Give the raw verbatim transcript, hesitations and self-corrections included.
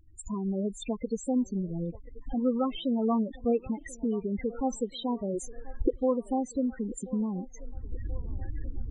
This time they had struck a descending road, and were rushing along at breakneck speed into oppressive shadows that bore the first imprints of night.